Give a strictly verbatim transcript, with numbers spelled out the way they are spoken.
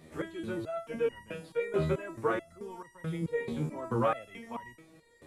Richardson's after dinner bits, famous for their bright, cool, refreshing taste and for variety party.